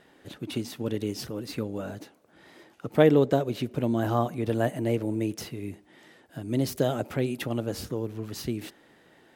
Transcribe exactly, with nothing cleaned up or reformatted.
which is what it is, Lord. It's your word. I pray, Lord, that which you've put on my heart, you'd enable me to uh, minister. I pray each one of us, Lord, will receive